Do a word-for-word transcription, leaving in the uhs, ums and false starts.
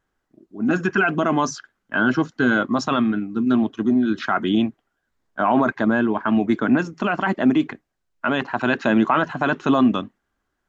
والناس دي طلعت بره مصر. يعني انا شفت مثلا من ضمن المطربين الشعبيين عمر كمال وحمو بيكا، الناس دي طلعت راحت امريكا، عملت حفلات في امريكا وعملت حفلات في لندن.